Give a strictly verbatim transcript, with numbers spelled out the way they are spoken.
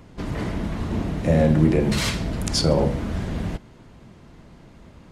And we didn't. So